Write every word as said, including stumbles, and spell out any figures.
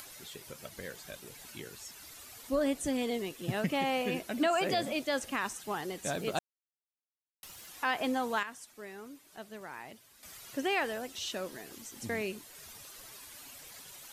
the shape of a bear's head with ears. Well, it's a hidden Mickey, okay? no, saying. it does it does cast one. It's, yeah, it's uh, in the last room of the ride. Because they are, they're like showrooms. It's very...